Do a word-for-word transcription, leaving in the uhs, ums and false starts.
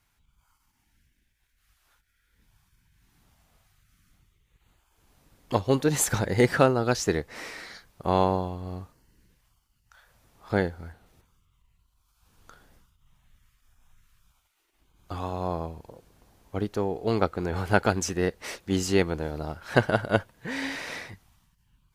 あ、本当ですか？映画流してる。ああ、はいはい。ああ、割と音楽のような感じで、ビージーエム のような。